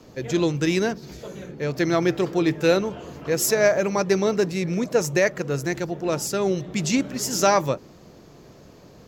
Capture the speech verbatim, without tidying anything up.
de Londrina, é o terminal metropolitano. Essa era uma demanda de muitas décadas, né, que a população pedia e precisava.